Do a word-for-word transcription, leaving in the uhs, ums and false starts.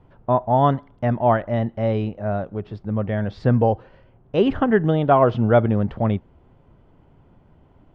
uh, on mRNA, uh, which is the Moderna symbol. eight hundred million dollars in revenue in twenty